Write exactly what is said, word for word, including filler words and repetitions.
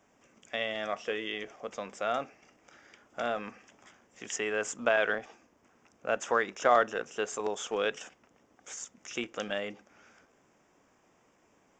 and I'll show you what's on the side. Um, you see this battery, that's where you charge it. It's just a little switch, it's cheaply made.